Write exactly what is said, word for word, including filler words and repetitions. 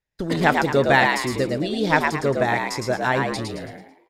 we have to go back to, that we have to go back to the idea